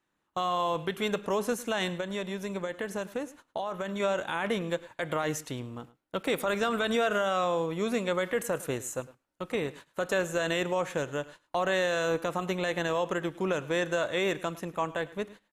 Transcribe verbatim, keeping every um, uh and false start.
uh, between the process line when you are using a wetted surface or when you are adding a dry steam. Okay, for example, when you are uh, using a wetted surface, okay, such as an air washer or a, something like an evaporative cooler where the air comes in contact with